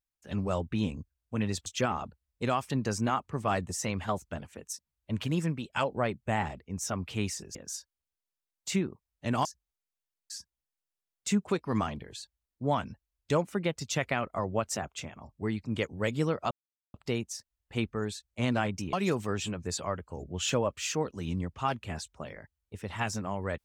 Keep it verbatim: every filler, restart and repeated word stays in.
and well-being when it is its job, it often does not provide the same health benefits and can even be outright bad in some cases. Two, and also, two quick reminders. One, don't forget to check out our WhatsApp channel where you can get regular updates, papers, and ideas. The audio version of this article will show up shortly in your podcast player if it hasn't already.